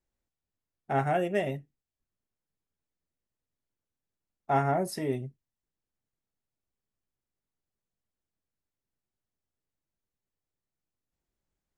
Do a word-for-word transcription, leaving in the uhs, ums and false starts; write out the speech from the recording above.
Ajá, dime. Ajá, sí.